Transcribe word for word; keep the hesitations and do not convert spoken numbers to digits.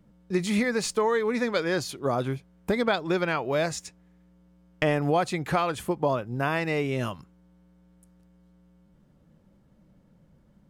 Did you hear this story? What do you think about this, Rogers? Think about living out west and watching college football at nine a.m.